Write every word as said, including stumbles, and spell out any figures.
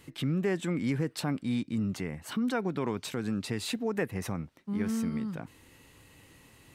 김대중, 이회창, 이인재 삼자 구도로 치러진 제십오 대 대선이었습니다. 음.